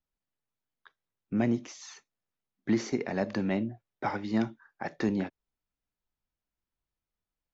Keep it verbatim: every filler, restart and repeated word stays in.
Mannix, blessé à l'abdomen, parvient à tenir.